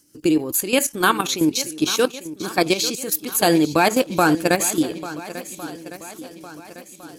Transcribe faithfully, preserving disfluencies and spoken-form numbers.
перевод средств на мошеннический счет, находящийся в специальной базе Банка России.